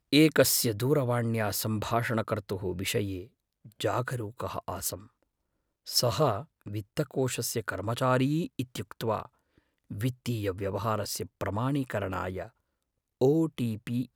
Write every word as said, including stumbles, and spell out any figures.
एकस्य दूरवाण्या सम्भाषणकर्तुः विषये जागरूकः आसम्, सः वित्तकोषस्य कर्मचारी इत्युक्त्वा वित्तीयव्यवहारस्य प्रमाणीकरणाय ओ टी पी